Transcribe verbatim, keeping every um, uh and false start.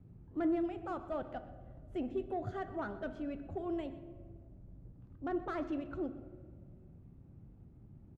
มันยังไม่ตอบโจทย์กับสิ่งที่กูคาดหวังกับชีวิตคู่ในบั้นปลายชีวิตของ